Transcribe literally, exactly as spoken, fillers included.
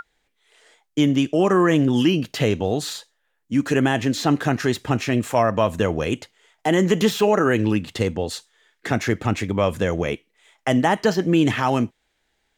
In the ordering league tables, you could imagine some countries punching far above their weight, and in the disordering league tables, country punching above their weight. And that doesn't mean how